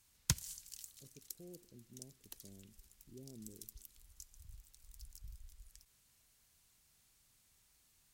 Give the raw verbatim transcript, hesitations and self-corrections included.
As a port and market town, Yarmouth